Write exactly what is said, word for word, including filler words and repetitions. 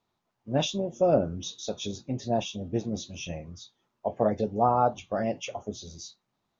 National firms such as International Business Machines operated large branch offices.